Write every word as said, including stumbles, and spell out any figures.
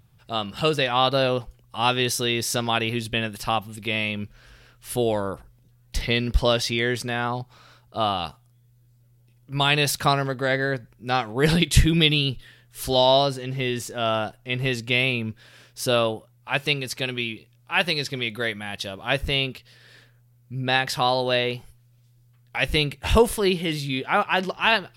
Um, Jose Aldo, obviously somebody who's been at the top of the game for ten plus years now. Uh, minus Conor McGregor, not really too many flaws in his uh, in his game. So I think it's gonna be I think it's gonna be a great matchup. I think Max Holloway. I think hopefully his I I